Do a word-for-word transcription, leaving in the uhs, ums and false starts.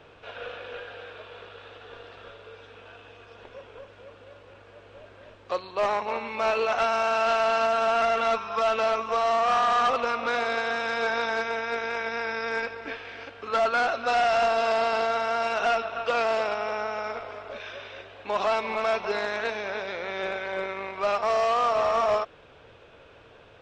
اللهم الآن الظالم ظلم حق محمد